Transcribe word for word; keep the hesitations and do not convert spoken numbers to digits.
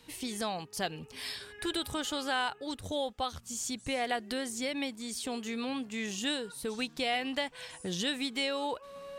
suffisante. Tout autre chose à Outreau, participer à la deuxième édition du Monde du Jeu ce week-end. Jeux vidéo